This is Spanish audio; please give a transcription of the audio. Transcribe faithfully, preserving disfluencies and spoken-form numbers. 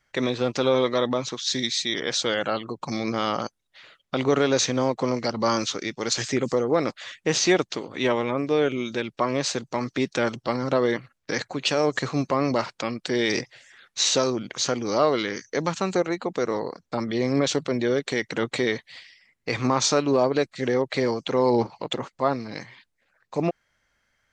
Que mencionaste lo de los garbanzos, sí, sí, eso era algo como una, algo relacionado con los garbanzos y por ese estilo, pero bueno, es cierto, y hablando del, del pan ese, el pan pita, el pan árabe, he escuchado que es un pan bastante sal- saludable, es bastante rico, pero también me sorprendió de que creo que es más saludable, creo que otros otros panes.